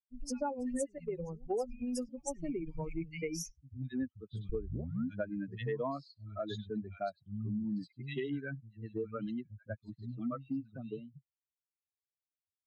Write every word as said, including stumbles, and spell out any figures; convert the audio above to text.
Os alunos receberam as boas-vindas do conselheiro Valdir Reis. Cumprimentos professores Carolina de Queiroz, Alexandre Castro Nunes Siqueira e Devanir da Conceição Martins também.